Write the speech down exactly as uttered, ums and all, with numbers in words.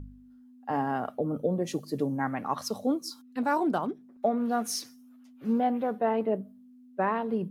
uh, om een onderzoek te doen naar mijn achtergrond. En waarom dan? Omdat men er bij de Bali